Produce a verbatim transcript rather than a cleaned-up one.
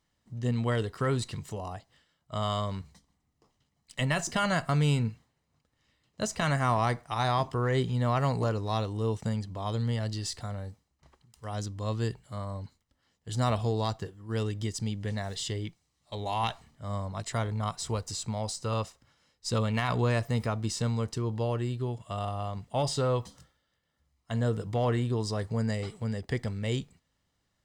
than where the crows can fly. Um, and that's kind of, I mean, that's kind of how I, I operate. You know, I don't let a lot of little things bother me. I just kind of rise above it. Um, there's not a whole lot that really gets me bent out of shape a lot. Um, I try to not sweat the small stuff. So in that way, I think I'd be similar to a bald eagle. Um, also, I know that bald eagles, like when they when they pick a mate,